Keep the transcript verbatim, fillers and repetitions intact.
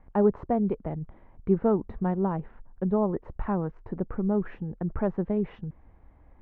I would spend it then, devote my life and all its powers to the promotion and preservation